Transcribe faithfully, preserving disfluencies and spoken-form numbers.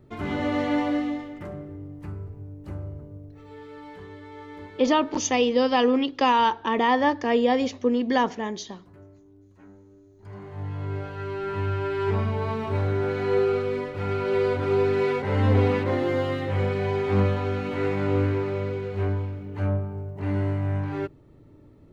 És el posseïdor de l'única arada que hi ha disponible a França.